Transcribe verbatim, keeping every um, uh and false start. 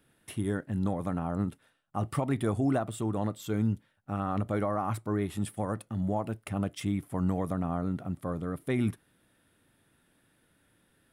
tier in Northern Ireland. I'll probably do a whole episode on it soon uh, and about our aspirations for it and what it can achieve for Northern Ireland and further afield.